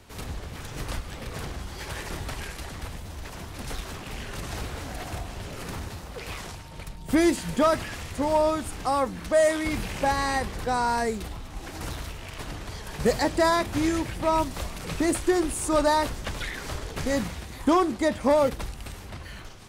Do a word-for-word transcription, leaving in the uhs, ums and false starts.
Fish duck trolls are very bad, guys. They attack you from distance so that they don't get hurt.